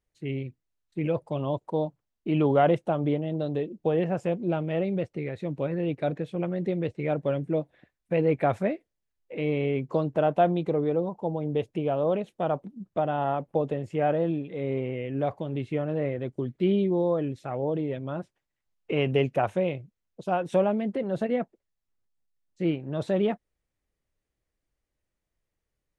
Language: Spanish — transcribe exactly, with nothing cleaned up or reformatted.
Sí, sí los conozco y lugares también en donde puedes hacer la mera investigación, puedes dedicarte solamente a investigar. Por ejemplo, Fede Café eh, contrata microbiólogos como investigadores para, para potenciar el, eh, las condiciones de, de cultivo, el sabor y demás eh, del café. O sea, solamente no sería, sí, no sería